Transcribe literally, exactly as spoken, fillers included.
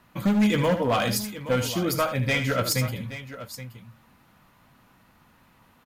Completely immobilized, though she was not in danger of sinking.